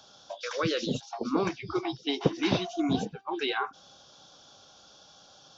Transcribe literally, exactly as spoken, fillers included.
Les royalistes, membres du Comité légitimiste vendéen,